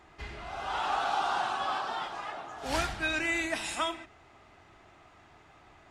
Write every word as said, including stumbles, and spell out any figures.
وبريحهم